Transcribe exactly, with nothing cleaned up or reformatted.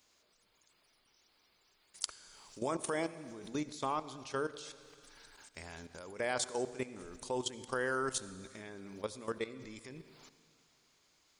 One friend would lead songs in church and uh, would ask opening or closing prayers and, and was an ordained deacon.